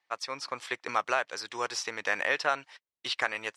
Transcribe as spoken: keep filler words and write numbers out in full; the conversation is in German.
Generationskonflikt immer bleibt. Also du hattest den mit deinen Eltern, ich kann ihn jetzt